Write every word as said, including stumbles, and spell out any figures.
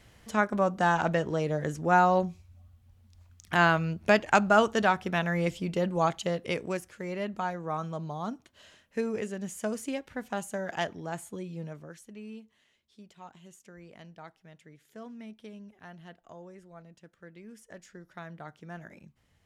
Talk about that a bit later as well. Um, but about the documentary, if you did watch it, it was created by Ron Lamont, who is an associate professor at Lesley University. He taught history and documentary filmmaking and had always wanted to produce a true crime documentary.